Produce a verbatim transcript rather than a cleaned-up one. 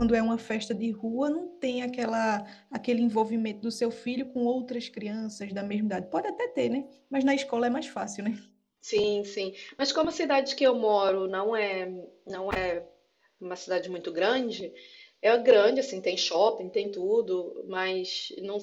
quando é uma festa de rua, não tem aquela, aquele envolvimento do seu filho com outras crianças da mesma idade. Pode até ter, né? Mas na escola é mais fácil, né? Sim, sim. Mas como a cidade que eu moro não é, não é uma cidade muito grande, é grande, assim, tem shopping, tem tudo, mas não